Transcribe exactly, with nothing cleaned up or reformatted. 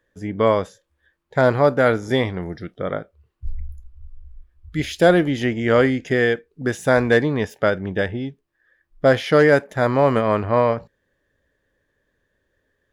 زیباست تنها در ذهن وجود دارد. بیشتر ویژگی‌هایی که به صندلی نسبت می‌دهید و شاید تمام آنها